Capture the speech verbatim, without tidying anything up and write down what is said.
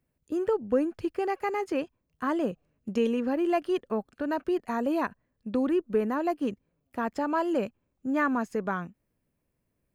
ᱤᱧ ᱫᱚ ᱵᱟᱹᱧ ᱴᱷᱤᱠᱟᱹᱱ ᱟᱠᱟᱱᱟ ᱡᱮ ᱟᱞᱮ ᱰᱮᱞᱤᱵᱷᱟᱨᱤ ᱞᱟᱹᱜᱤᱫ ᱚᱠᱛᱚ ᱱᱟᱹᱯᱤᱛ ᱟᱞᱮᱭᱟᱜ ᱫᱩᱨᱤᱵ ᱵᱮᱱᱟᱣ ᱞᱟᱹᱜᱤᱫ ᱠᱟᱸᱪᱟᱢᱟᱞ ᱞᱮ ᱧᱟᱢᱟ ᱥᱮ ᱵᱟᱝ ᱾